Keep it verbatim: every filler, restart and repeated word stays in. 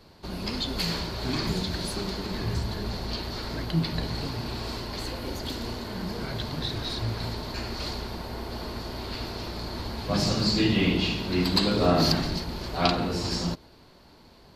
Passando o expediente, leitura da ata da sessão.